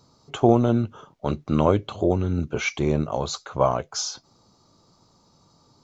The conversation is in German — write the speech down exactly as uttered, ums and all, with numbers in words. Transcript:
Protonen und Neutronen bestehen aus Quarks.